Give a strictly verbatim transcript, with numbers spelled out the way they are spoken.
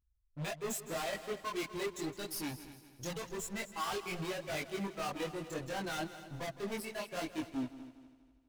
ਮੈਂ ਉਸ ਗਾਇਕ ਦੇ ਭਵਿੱਖ ਲਈ ਚਿੰਤਤ ਸੀ ਜਦੋਂ ਉਸਨੇ ਆਲ ਇੰਡੀਆ ਗਾਇਕੀ ਮੁਕਾਬਲੇ ਦੇ ਜੱਜਾਂ ਨਾਲ ਬਦਤਮੀਜ਼ੀ ਨਾਲ ਗੱਲ ਕੀਤੀ।